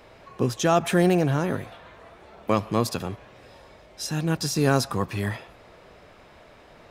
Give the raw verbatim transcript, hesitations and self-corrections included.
Both job training and hiring. Well, most of them. Sad not to see Oscorp here.